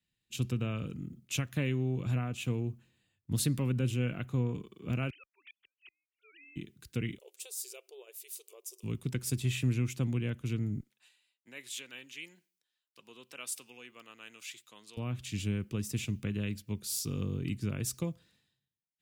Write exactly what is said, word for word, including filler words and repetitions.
čo teda čakajú hráčov. Musím povedať, že ako hráč, ktorý občas si zapol aj FIFA dvadsaťdva, tak sa teším, že už tam bude akože next gen engine, lebo doteraz to bolo iba na najnovších konzolách, čiže PlayStation päť a Xbox X a S-ko.